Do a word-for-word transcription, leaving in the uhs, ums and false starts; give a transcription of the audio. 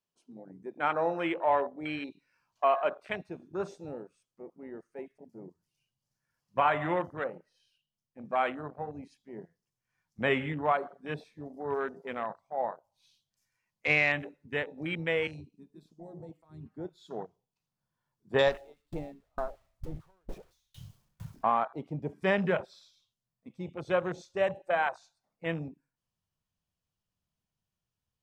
this morning, that not only are we uh, attentive listeners, but we are faithful doers. By your grace and by your Holy Spirit, may you write this, your word, in our hearts, and that we may, that this word may find good soil, that it can uh, encourage us, uh, it can defend us, and keep us ever steadfast in